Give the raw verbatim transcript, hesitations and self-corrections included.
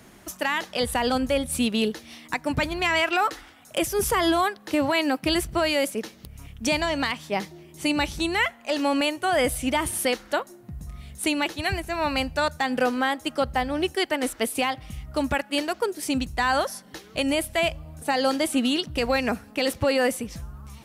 Mostrar el Salón del Civil. Acompáñenme a verlo. Es un salón que, bueno, ¿qué les puedo yo decir? Lleno de magia. ¿Se imagina el momento de decir acepto? ¿Se imaginan ese momento tan romántico, tan único y tan especial compartiendo con tus invitados en este Salón de Civil? Que bueno, ¿qué les puedo yo decir?